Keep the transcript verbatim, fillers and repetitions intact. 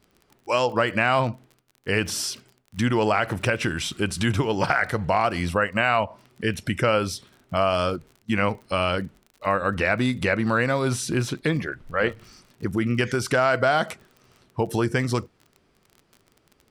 Well, right now, it's due to a lack of catchers. It's due to a lack of bodies. Right now, it's because, uh, you know, uh, our, our Gabby, Gabby Moreno is is injured, right? If we can get this guy back, hopefully things look